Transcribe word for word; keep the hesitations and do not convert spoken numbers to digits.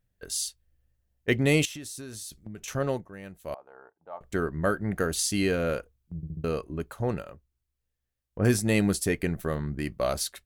Ignatius's maternal grandfather, Doctor Martin Garcia de Licona, well, his name was taken from the Basque